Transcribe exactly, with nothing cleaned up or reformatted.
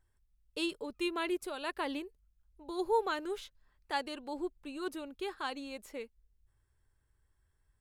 এই অতিমারী চলাকালীন বহু মানুষ তাদের বহু প্রিয়জনকে হারিয়েছে।